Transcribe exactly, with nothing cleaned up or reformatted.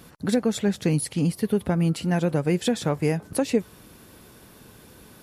Grzegorz Leszczyński, Instytut Pamięci Narodowej w Rzeszowie. Co się